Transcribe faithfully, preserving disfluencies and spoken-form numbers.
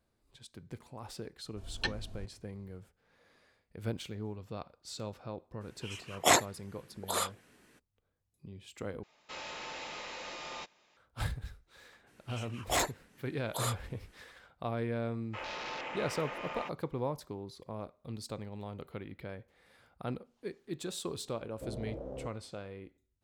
just the classic sort of Squarespace thing of eventually all of that self-help productivity advertising got to me. And I knew straight away. um, but yeah, I um, yeah. So I put out a couple of articles at understanding online dot co dot uk, and it, it just sort of started off as me trying to say,